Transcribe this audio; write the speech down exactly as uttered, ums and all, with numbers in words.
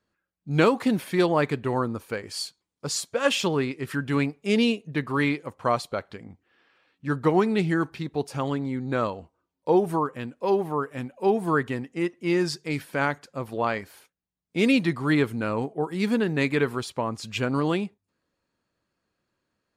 No can feel like a door in the face, especially if you're doing any degree of prospecting. You're going to hear people telling you no over and over and over again. It is a fact of life. Any degree of no, or even a negative response generally,